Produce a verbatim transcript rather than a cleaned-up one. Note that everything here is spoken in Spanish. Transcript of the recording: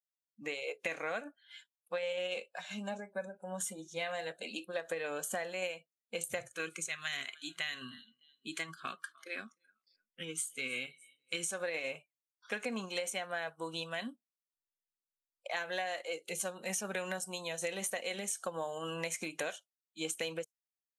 de terror fue, ay, no recuerdo cómo se llama la película, pero sale este actor que se llama Ethan, Ethan Hawke, creo. Este, es sobre, creo que en inglés se llama Boogeyman. Habla, es, es sobre unos niños. Él está, él es como un escritor y está investigando